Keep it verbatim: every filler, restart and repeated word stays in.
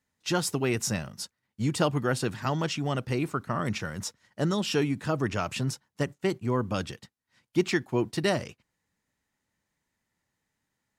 Just the way it sounds. You tell Progressive how much you want to pay for car insurance, and they'll show you coverage options that fit your budget. Get your quote today.